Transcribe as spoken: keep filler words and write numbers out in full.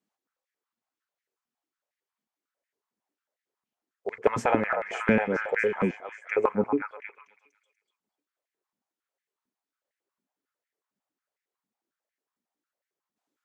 وانت مثلا يعني مش فاهم القانون او أو الرياضه برضه.